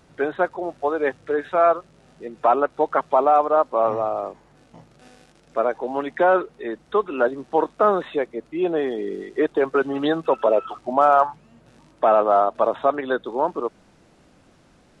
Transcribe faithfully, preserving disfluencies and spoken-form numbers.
pensar cómo poder expresar en pala, pocas palabras para, para comunicar eh, toda la importancia que tiene este emprendimiento para Tucumán, para la, para San Miguel de Tucumán, pero